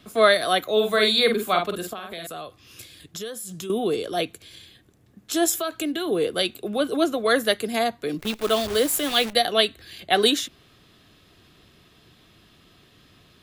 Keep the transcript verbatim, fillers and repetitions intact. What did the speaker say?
for like over a year before I put this podcast out. Just do it. Like, just fucking do it. Like, what, what's the worst that can happen? People don't listen like that. Like, at least